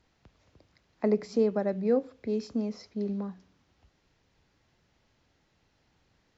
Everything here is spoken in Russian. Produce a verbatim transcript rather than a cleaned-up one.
алексей воробьев песни из фильма